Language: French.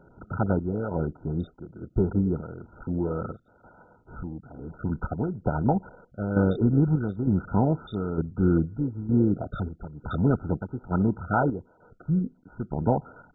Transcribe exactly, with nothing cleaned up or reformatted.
travailleurs euh, qui risquent de périr euh, sous, euh, sous, bah, sous le tramway, littéralement. Euh, et mais vous avez une chance euh, de dévier la trajectoire du tramway en faisant passer sur un autre rail qui, cependant,